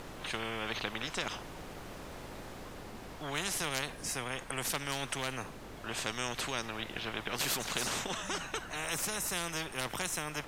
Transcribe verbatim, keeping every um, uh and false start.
qu'avec la militaire. Oui, c'est vrai, c'est vrai. Le fameux Antoine. Le fameux Antoine, oui, j'avais perdu son prénom. euh, ça, c'est un des... Après, c'est un des